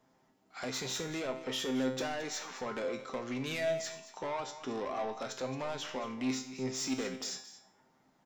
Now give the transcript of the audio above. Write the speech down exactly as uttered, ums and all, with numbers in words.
I sincerely apologize for the inconvenience caused to our customers from this incident.